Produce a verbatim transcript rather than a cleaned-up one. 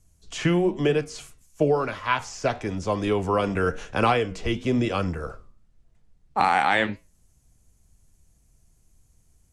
Two minutes, four and a half seconds on the over-under, and I am taking the under. I, I am